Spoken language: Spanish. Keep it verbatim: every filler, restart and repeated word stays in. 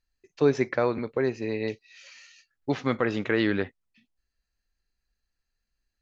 todo ese caos me parece, uf, me parece increíble.